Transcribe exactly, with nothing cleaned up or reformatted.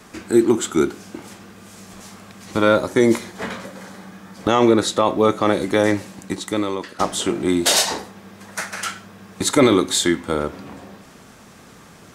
it looks good. But uh, I think now I'm going to start work on it again. It's going to look absolutely, it's going to look superb.